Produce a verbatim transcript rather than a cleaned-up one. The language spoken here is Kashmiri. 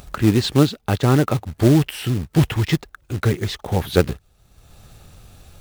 کرٛیٖلس منٛز اچانک اکھ بھوٗت سُند بُتھ وُچھِتھ گٔیہِ ٲسۍ خوف زدٕ۔